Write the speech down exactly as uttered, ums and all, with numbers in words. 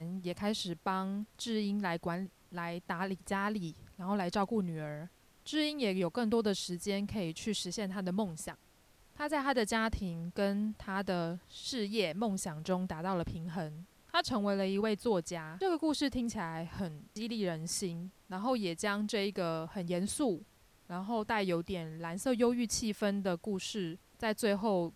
也开始帮智英来管来打理家里，然后来照顾女儿。智英也有更多的时间可以去实现她的梦想。她在她的家庭跟她的事业梦想中达到了平衡。她成为了一位作家。这个故事听起来很激励人心，然后也将这一个很严肃，然后带有点蓝色忧郁气氛的故事，在最后